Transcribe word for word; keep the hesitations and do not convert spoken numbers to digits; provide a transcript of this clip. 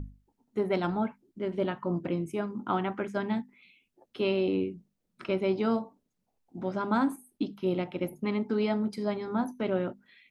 desde el amor, desde la comprensión a una persona que, qué sé yo, vos amás y que la querés tener en tu vida muchos años más, pero